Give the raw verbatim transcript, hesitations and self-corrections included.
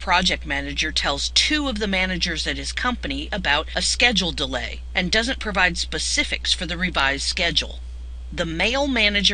project manager tells two of the managers at his company about a schedule delay and doesn't provide specifics for the revised schedule. The male manager